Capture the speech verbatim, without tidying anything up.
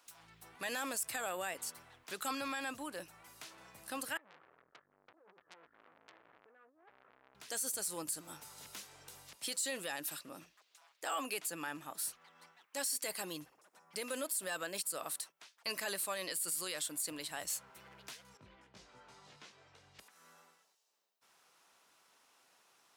Mein Name ist Kara White. Willkommen in meiner Bude. Kommt rein. Das ist das Wohnzimmer. Hier chillen wir einfach nur. Darum geht's in meinem Haus. Das ist der Kamin. Den benutzen wir aber nicht so oft. In Kalifornien ist es so ja schon ziemlich heiß.